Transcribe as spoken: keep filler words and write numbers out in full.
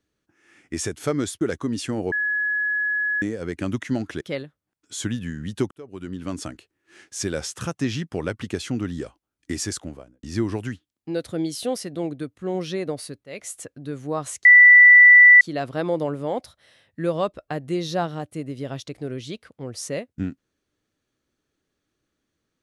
Et cette fameuse la Commission européenne avec un document clé. Quel? Celui du huit octobre deux mille vingt-cinq. C'est la stratégie pour l'application de l'I A. Et c'est ce qu'on va analyser aujourd'hui. Notre mission, c'est donc de plonger dans ce texte, de voir ce qu'il a vraiment dans le ventre. L'Europe a déjà raté des virages technologiques, on le sait. Mm.